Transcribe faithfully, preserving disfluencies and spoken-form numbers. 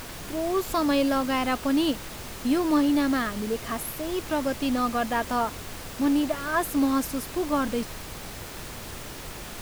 यत्रो समय लगाएर पनि यो महिनामा हामीले खासै प्रगति नगर्दा त म निराश महसुस पो गर्दैछु।